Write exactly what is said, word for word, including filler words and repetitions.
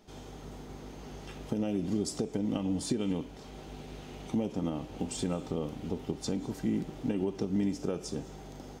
в една или друга степен анонсирани от кмета на общината доктор Ценков и неговата администрация.